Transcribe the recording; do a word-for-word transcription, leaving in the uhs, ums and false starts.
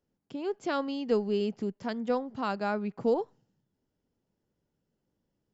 can you tell me the way to Tanjong Pagar Ricoh